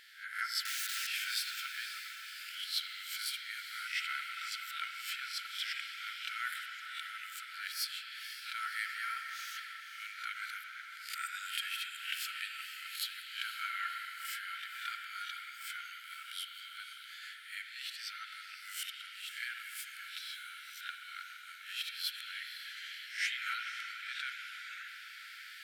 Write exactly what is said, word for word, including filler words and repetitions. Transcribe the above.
Also ich wüsste vergessen, so wisst ihr mir mal Stein, das auf Dauer vierundzwanzig Stunden am Tag, hundertfünfundsechzig Tage im Jahr und damit auch natürlich die gute Verbindung zu Jugendherbergen für die Mitarbeiter und für normale Besucher, wenn eben nicht diese Ankunft oder nicht wäre, fällt auf Dauer ein wichtiges Projekt. Schien halt